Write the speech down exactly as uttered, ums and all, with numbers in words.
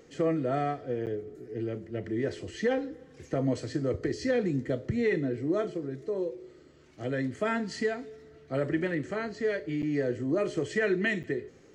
Son la, eh, la, la prioridad social. Estamos haciendo especial hincapié en ayudar sobre todo a la infancia, a la primera infancia, y ayudar socialmente